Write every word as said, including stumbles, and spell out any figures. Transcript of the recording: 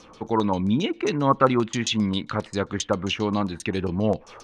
ところの三重県の辺りを中心に活躍した武将なんですけれども、